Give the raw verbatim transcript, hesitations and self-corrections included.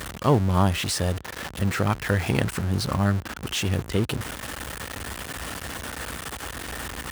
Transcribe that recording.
"Oh my," she said, and dropped her hand from his arm which she had taken.